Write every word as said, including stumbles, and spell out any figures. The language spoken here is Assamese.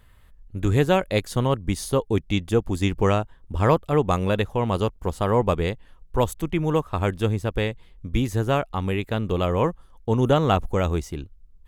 দুহেজাৰ এক চনত বিশ্ব ঐতিহ্য পুঁজিৰ পৰা ভাৰত আৰু বাংলাদেশৰ মাজত প্ৰচাৰৰ বাবে প্ৰস্তুতিমূলক সাহায্য হিচাপে বিশ হাজাৰ আমেৰিকান ডলাৰৰ অনুদান লাভ কৰা হৈছিল।